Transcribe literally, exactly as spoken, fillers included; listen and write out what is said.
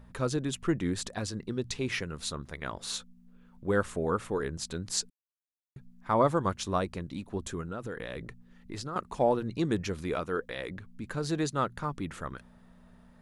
because it is produced as an imitation of something else. Wherefore, for instance, however much like and equal to another egg, is not called an image of the other egg because it is not copied from it.